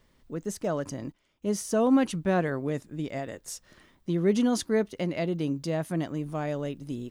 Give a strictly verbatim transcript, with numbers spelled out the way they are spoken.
with the skeleton is so much better with the edits. The original script and editing definitely violate the